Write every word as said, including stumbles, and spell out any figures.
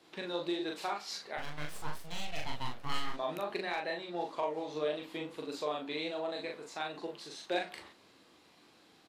Pin will do the task. I'm not going to add any more corals or anything for the time being. I want to get the tank up to spec.